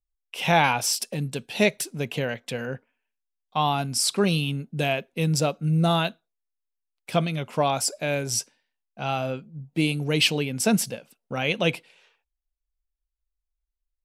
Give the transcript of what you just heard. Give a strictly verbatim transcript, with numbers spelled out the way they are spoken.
cast and depict the character on screen that ends up not coming across as uh, being racially insensitive, right? Like,